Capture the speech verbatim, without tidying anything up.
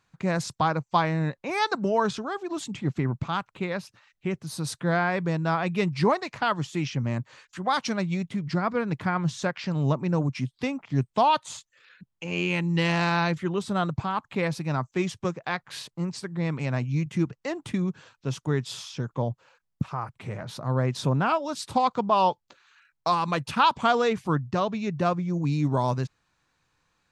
Spotify, and more. So wherever you listen to your favorite podcast, hit the subscribe. And uh, again, join the conversation, man. If you're watching on YouTube, drop it in the comment section. Let me know what you think, your thoughts. And uh, if you're listening on the podcast, again, on Facebook, X, Instagram, and on YouTube, into the Squared Circle podcast. All right. So now let's talk about uh, my top highlight for W W E Raw this